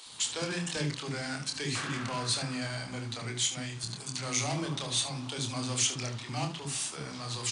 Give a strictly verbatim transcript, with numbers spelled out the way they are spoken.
Cztery te, które w tej chwili po ocenie merytorycznej wdrażamy, to są, to jest Mazowsze dla Klimatów, Mazowsze